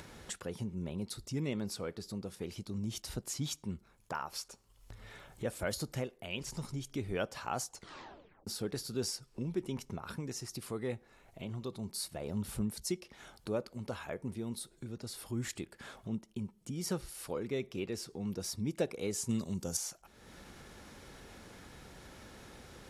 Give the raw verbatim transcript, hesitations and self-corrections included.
entsprechenden Menge zu dir nehmen solltest und auf welche du nicht verzichten darfst. Ja, falls du Teil eins noch nicht gehört hast, solltest du das unbedingt machen. Das ist die Folge hundertzweiundfünfzig. Dort unterhalten wir uns über das Frühstück. Und in dieser Folge geht es um das Mittagessen, um das